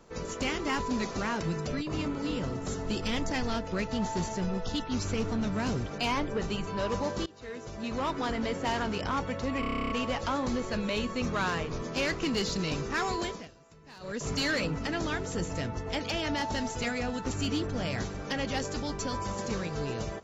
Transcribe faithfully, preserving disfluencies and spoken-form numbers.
Stand out from the crowd with premium wheels. The anti-lock braking system will keep you safe on the road. And with these notable features, you won't want to miss out on the opportunity to own this amazing ride. Air conditioning, power windows, power steering, an alarm system, an A M F M stereo with a C D player, an adjustable tilt steering wheel.